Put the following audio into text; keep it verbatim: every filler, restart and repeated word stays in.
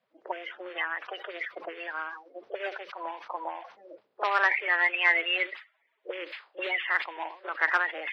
pues mira, ¿qué quieres que te diga? Creo que como, como toda la ciudadanía de Biel eh, piensa como lo que acabas de decir.